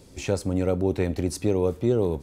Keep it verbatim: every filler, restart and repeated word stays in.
Сейчас мы не работаем тридцать первого первого,